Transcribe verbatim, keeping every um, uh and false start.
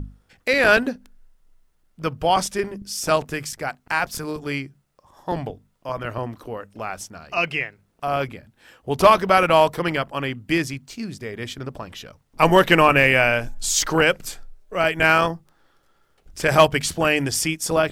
And the Boston Celtics got absolutely humbled on their home court last night. Again. Again. We'll talk about it all coming up on a busy Tuesday edition of The Plank Show. I'm working on a uh, script right now to help explain the seat selection.